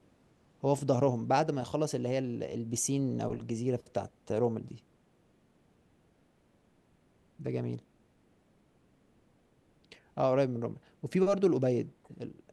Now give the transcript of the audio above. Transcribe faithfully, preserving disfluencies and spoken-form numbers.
هو في ظهرهم بعد ما يخلص اللي هي ال- البسين او الجزيرة بتاعت رومل دي. ده جميل. اه قريب من رومل. وفي برضه الأبيض.